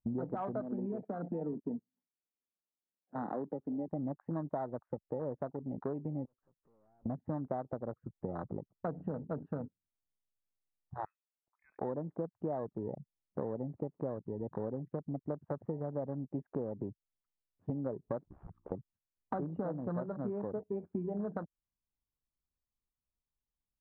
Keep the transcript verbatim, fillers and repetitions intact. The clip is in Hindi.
अच्छा, आउट ऑफ इंडिया चार प्लेयर होते हैं। हाँ, आउट ऑफ इंडिया का मैक्सिमम चार रख सकते हो, ऐसा कुछ नहीं, कोई भी नहीं रख सकते हो, मैक्सिमम चार तक रख सकते हो आप लोग। अच्छा अच्छा। हाँ, ऑरेंज कैप क्या होती है? तो ऑरेंज कैप क्या होती है, देखो ऑरेंज कैप मतलब सबसे ज्यादा रन किसके है अभी, सिंगल पर। अच्छा अच्छा, मतलब एक एक सीजन में सब